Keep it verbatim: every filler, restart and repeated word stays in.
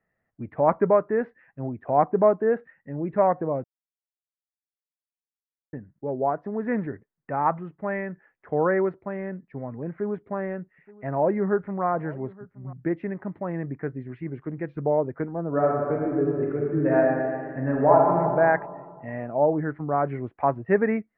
We talked about this, and we talked about this, and we talked about this. Well, Watson was injured. Dobbs was playing. Torrey was playing. Juwan Winfrey was playing. And all you heard from Rodgers was bitching and complaining because these receivers couldn't catch the ball. They couldn't run the routes. They couldn't do this. They couldn't do that. And then Watson was back, and all we heard from Rodgers was positivity.